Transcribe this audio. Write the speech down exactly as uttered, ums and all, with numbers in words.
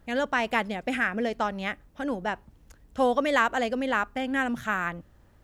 งั้นเราไปกันเนี่ยไปหามันเลยตอนเนี้ยเพราะหนูแบบโทรก็ไม่รับอะไรก็ไม่รับแป้งน่ารำคาญ